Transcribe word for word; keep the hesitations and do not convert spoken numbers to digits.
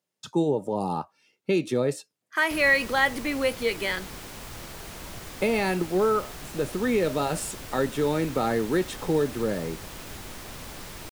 School of Law. Hey, Joyce. Hi, Harry. Glad to be with you again. And we're, the three of us are joined by Rich Cordray.